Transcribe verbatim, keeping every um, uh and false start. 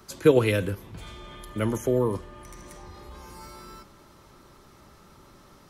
It's Pillhead, number four.